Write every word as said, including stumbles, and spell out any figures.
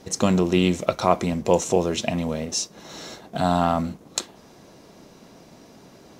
it's going to leave a copy in both folders anyways. Um,